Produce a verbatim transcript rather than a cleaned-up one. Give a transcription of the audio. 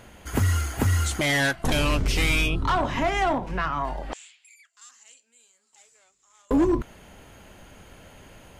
Smear coochie. Oh hell no. I hate men. Hey girl. Ooh.